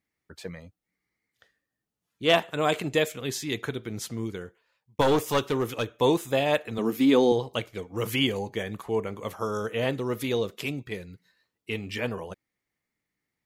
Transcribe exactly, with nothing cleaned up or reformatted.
to me. Yeah, I know. I can definitely see it could have been smoother. Both like the like both that and the reveal, like the reveal again, quote unquote, of her, and the reveal of Kingpin in general. Like,